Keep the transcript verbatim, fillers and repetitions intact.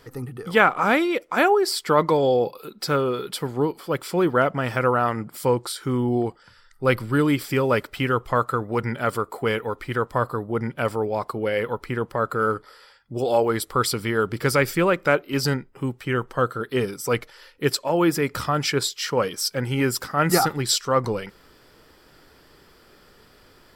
thing to do. Yeah, I I always struggle to to ro- like fully wrap my head around folks who like really feel like Peter Parker wouldn't ever quit, or Peter Parker wouldn't ever walk away, or Peter Parker will always persevere, because I feel like that isn't who Peter Parker is. Like, it's always a conscious choice, and he is constantly yeah. struggling.